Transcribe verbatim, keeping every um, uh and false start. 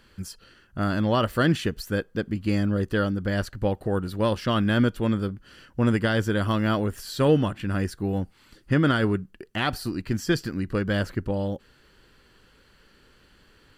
Uh, and a lot of friendships that, that began right there on the basketball court as well. Sean Nemitz, one of the one of the guys that I hung out with so much in high school. Him and I would absolutely consistently play basketball.